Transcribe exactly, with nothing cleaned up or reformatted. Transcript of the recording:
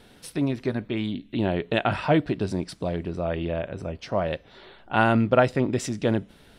This thing is going to be, you know, I hope it doesn't explode as I uh, as I try it. Um, but I think this is going to